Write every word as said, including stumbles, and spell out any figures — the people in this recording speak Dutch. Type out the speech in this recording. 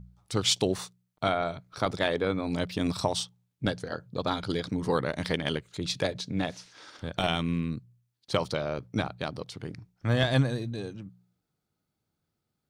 waterstof uh, gaat rijden, dan heb je een gasnetwerk dat aangelegd moet worden en geen elektriciteitsnet. Ja. Um, hetzelfde, nou ja, dat soort dingen. Nou ja, en uh,